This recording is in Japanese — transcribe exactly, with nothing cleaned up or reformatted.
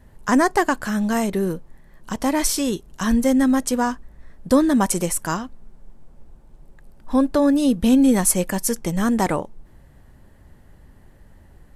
あなたが考える新しい安全な街はどんな街ですか？本当に便利な生活って何だろう？